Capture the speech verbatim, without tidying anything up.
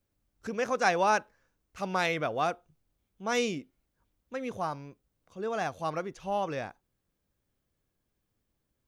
คือไม่เข้าใจว่าทำไมแบบว่าไม่ไม่มีความเขาเรียกว่าอะไรความรับผิดชอบเลยอะ